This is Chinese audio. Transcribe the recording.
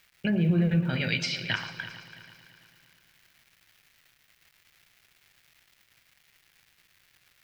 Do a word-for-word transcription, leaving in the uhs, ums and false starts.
那你会跟朋友一起打吗？